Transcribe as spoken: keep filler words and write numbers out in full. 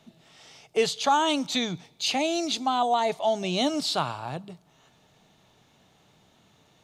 is trying to change my life on the inside